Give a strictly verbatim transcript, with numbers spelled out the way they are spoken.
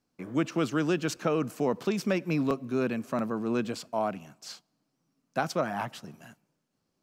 which was religious code for please make me look good in front of a religious audience. That's what I actually meant.